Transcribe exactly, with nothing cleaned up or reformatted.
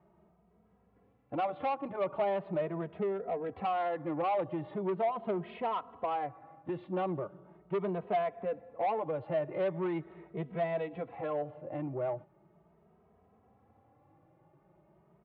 And I was talking to a classmate, a, retur- a retired neurologist, who was also shocked by this number, given the fact that all of us had every advantage of health and wealth.